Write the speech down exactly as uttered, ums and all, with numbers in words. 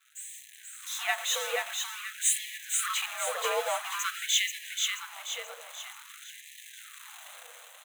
He actually, actually understands what you know, what you know, on mission, mission, mission, mission.